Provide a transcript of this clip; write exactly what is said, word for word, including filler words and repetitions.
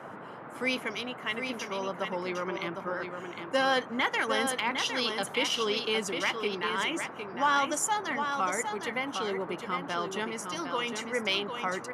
free from any kind free of control of the Holy Roman Emperor. The Netherlands the actually Netherlands officially, actually is, officially recognized, is recognized, while the southern while part, the southern which eventually part, will become eventually Belgium, will become is still Belgium, going to remain part